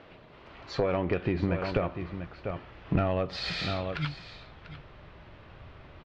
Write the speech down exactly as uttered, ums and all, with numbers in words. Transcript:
so I don't get these mixed up. These mixed up. Now let's now let's